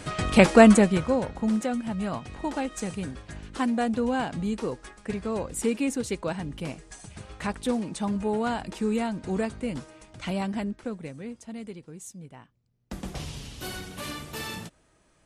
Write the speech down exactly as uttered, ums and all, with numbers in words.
객관적이고 공정하며 포괄적인 한반도와 미국 그리고 세계 소식과 함께 각종 정보와 교양, 오락 등 다양한 프로그램을 전해드리고 있습니다.